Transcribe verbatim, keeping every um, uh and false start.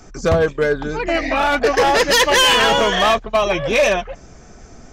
Sorry, brethren. Look at Malcolm out. Malcolm out like, yeah.